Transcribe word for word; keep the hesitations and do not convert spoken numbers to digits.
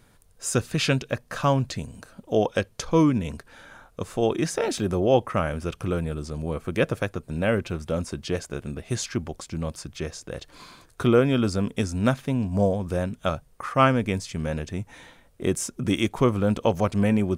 sufficient accounting or atoning for essentially the war crimes that colonialism were. Forget the fact that the narratives don't suggest that and the history books do not suggest that. Colonialism is nothing more than a crime against humanity. It's the equivalent of what many would